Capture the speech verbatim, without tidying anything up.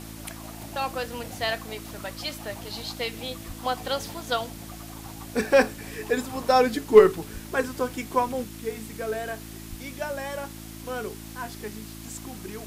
Então, uma coisa muito séria comigo foi Batista, que a gente teve uma transfusão. Eles mudaram de corpo. Mas eu tô aqui com a Moncase, galera. E galera, mano, acho que a gente descobriu